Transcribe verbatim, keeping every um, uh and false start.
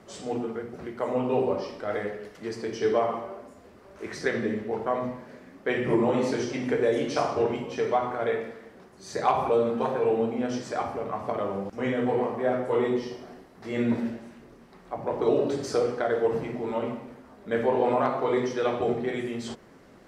mult în Republica Moldova și care este ceva extrem de important pentru noi, să știm că de aici a pornit ceva care se află în toată România și se află în afara României. Mâine vom avea colegi din aproape opt țări care vor fi cu noi. Ne vor onora colegi de la pompierii din Sud.